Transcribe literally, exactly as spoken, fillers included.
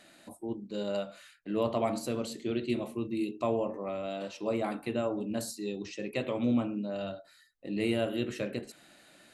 المفروض اللي هو طبعا السايبر سيكيورتي المفروض يتطور شويه عن كده، والناس والشركات عموما اللي هي غير شركات